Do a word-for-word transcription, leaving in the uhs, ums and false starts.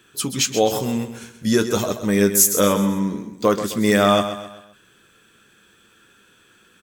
zugesprochen wird. Da hat man jetzt ähm, deutlich mehr